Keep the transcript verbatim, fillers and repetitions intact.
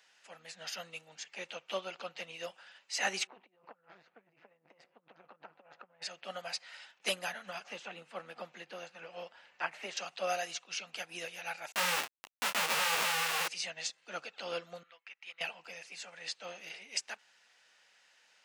informes no son ningún secreto, todo el contenido se ha discutido con los diferentes puntos de contacto de las comunidades autónomas, tengan o no acceso al informe completo, desde luego acceso a toda la discusión que ha habido y a las razones, decisiones. Creo que todo el mundo que tiene algo que decir sobre esto eh, está